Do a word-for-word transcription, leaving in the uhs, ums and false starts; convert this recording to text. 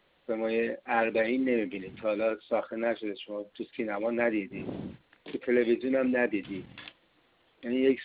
به مایه اربعین نمیبینید تا حالا ساخته نشده، شما تو سینما ندیدید، تو تلویزیون هم ندیدید. یعنی یک